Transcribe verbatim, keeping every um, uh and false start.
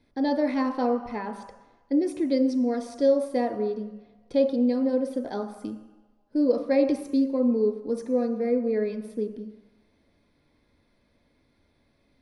Another half hour passed, and Mister Dinsmore still sat reading, taking no notice of Elsie, who, afraid to speak or move, was growing very weary and sleepy.